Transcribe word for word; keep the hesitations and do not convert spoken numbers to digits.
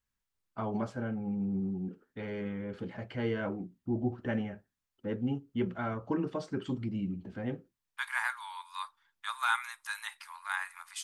او مثلا آه، في الحكايه وجوه تانية، فاهمني؟ يبقى كل فصل بصوت جديد، انت فاهم؟ فكرة حلوة والله. يلا يا عم نبدأ نحكي، والله عادي مفيش